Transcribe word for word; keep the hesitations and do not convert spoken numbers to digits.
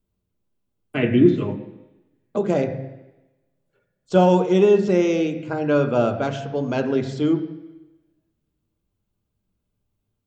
I do so. Okay. So it is a kind of a vegetable medley soup.